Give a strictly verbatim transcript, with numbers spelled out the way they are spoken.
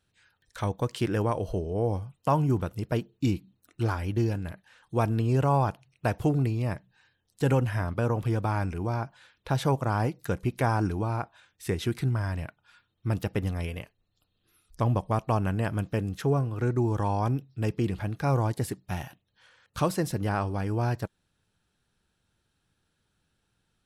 เขาก็คิดเลยว่าโอ้โหต้องอยู่แบบนี้ไปอีกหลายเดือนน่ะวันนี้รอดแต่พรุ่งนี้จะโดนหามไปโรงพยาบาลหรือว่าถ้าโชคร้ายเกิดพิการหรือว่าเสียชีวิตขึ้นมาเนี่ยมันจะเป็นยังไงเนี่ยต้องบอกว่าตอนนั้นเนี่ยมันเป็นช่วงฤดูร้อนในปีหนึ่งพันเก้าร้อยเจ็ดสิบแปดเขาเซ็นสัญญาเอาไว้ว่าจะ